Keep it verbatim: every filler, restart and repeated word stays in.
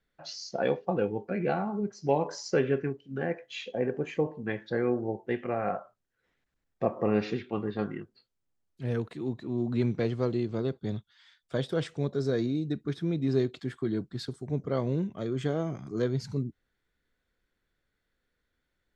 Aí eu falei, eu vou pegar o Xbox, aí já tem o Kinect, aí depois tinha o Kinect, aí eu voltei pra, pra prancha de planejamento. É, o, que- o, que- o Gamepad vale, vale a pena. Faz tuas contas aí e depois tu me diz aí o que tu escolheu. Porque se eu for comprar um, aí eu já levo em,